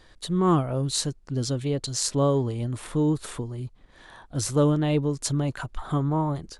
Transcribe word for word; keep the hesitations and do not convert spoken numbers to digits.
"Tomorrow," said Lizaveta slowly and thoughtfully, as though unable to make up her mind.